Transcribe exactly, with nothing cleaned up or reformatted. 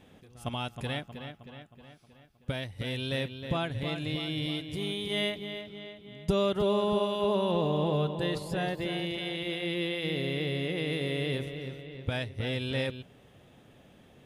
समाज करें। पहले पढ़ लीजिए दुरूद शरीफ, पहले